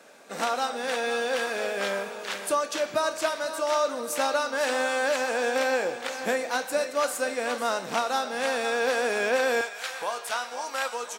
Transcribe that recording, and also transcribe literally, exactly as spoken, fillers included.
حرمه تا که پرچم تو رو سرمه، هیئتت واسه من حرمه با تموم وجود